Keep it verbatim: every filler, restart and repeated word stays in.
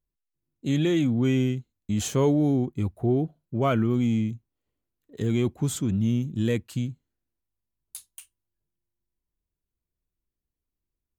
Ilé-ìwé ìṣòwò Èkó wà lórí erékùṣù ní Lekki.